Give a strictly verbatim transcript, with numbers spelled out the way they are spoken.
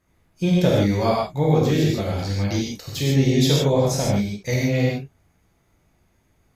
インタビューはごごじゅうじから始まり、途中で夕食を挟み延々